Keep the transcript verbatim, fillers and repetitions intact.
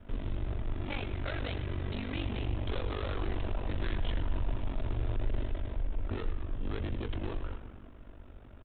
Hey, Irving, do you read me? Tyler, I read. Engage. Good. You ready to get to work?